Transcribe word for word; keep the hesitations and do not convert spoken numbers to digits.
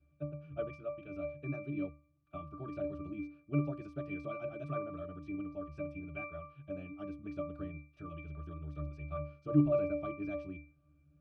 I mixed it up because uh, in that video, um, for Courtney's side, of course, with the Leafs, Wyndham Clark is a spectator, so I, I, that's what I remembered. I remembered seeing Wyndham Clark in seventeen in the background, and then I just mixed up McRae and Shirley because, of course, they're on the North Stars at the same time. So I do apologize. That fight is actually